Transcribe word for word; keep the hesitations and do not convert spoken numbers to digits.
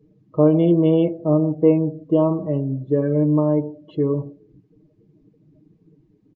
Corrinne May, Ang Peng Tiam and Jeremiah Choy